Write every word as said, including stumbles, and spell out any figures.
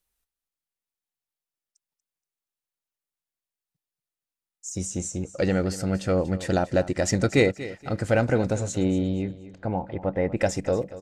Sí, sí, sí. Oye, me gustó mucho, mucho la plática. Siento que, aunque fueran preguntas así como hipotéticas y todo,